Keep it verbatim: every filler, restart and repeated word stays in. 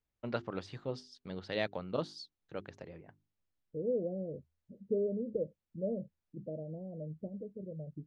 Preguntas por los hijos, me gustaría con dos, creo que estaría bien. Oh, wow, qué bonito. No, y para nada, me encanta ese romanticismo.